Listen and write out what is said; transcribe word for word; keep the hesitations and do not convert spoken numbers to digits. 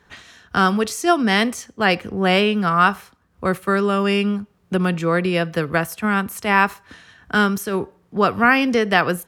um, which still meant like laying off or furloughing the majority of the restaurant staff. Um, so what Ryan did that was